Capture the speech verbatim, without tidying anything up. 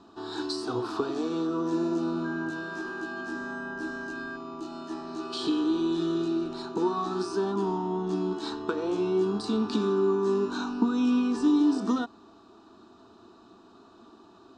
so frail. He was the moon painting you with his glass.